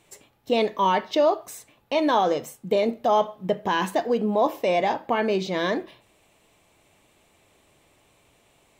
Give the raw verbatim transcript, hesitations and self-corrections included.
canned artichokes, and olives. Then top the pasta with mozzarella, parmesan,